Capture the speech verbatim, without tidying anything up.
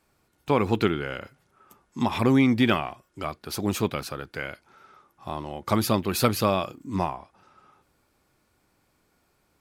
とあるホテルで、まあ、ハロウィンディナーがあって、そこに招待されて、あのかみさんと久々、まあ